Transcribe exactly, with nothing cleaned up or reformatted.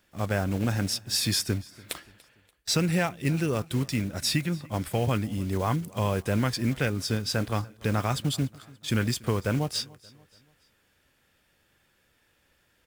at være nogle af hans sidste. Sådan her indleder du din artikel om forholdene i NEOAM og Danmarks indblandelse, Sandra Blenner Rasmussen, journalist på Danwatch.